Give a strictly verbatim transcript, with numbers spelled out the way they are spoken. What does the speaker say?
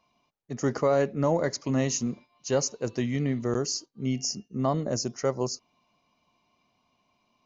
It required no explanation, just as the universe needs none as it travels.